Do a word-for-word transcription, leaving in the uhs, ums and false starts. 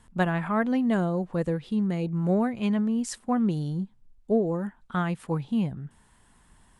but I hardly know whether he made more enemies for me or I for him.